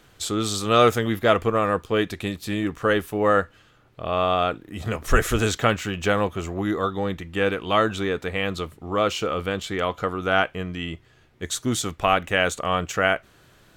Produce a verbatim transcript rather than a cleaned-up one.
So this is another thing we've got to put on our plate to continue to pray for. Uh, you know, pray for this country in general, because we are going to get it largely at the hands of Russia. Eventually, I'll cover that in the exclusive podcast on track.